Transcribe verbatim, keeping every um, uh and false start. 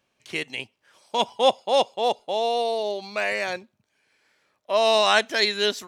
kidney. Oh, ho, ho, ho, ho, man. Oh, I tell you this,